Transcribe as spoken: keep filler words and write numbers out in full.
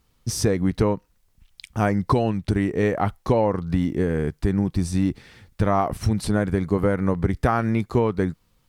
in seguito a incontri e accordi eh, tenutisi tra funzionari del governo britannico, del